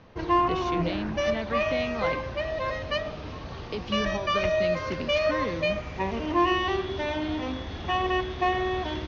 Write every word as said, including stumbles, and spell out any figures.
the shooting and everything, like, if you hold those things to be true,